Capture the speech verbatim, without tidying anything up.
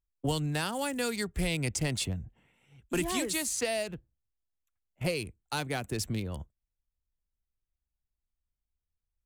well, now I know you're paying attention. But yes. if you just said, hey, I've got this meal,